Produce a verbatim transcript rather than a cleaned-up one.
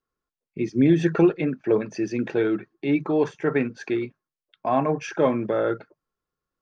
His musical influences include Igor Stravinsky, Arnold Schoenberg,